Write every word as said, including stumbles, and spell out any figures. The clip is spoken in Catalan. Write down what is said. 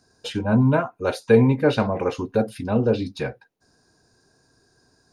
relacionant-ne les tècniques amb el resultat final desitjat.